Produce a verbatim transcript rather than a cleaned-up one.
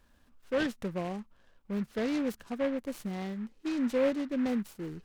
First of all, when Freddie was covered with the sand, he enjoyed it immensely.